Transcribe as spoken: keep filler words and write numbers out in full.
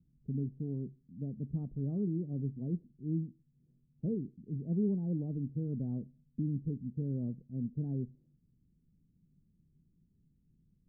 to make sure that the top priority of his life is, hey, is everyone I love and care about being taken care of, and can I